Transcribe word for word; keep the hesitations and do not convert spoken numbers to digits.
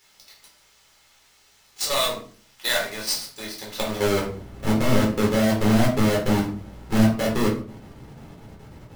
So, yeah, I guess these can come to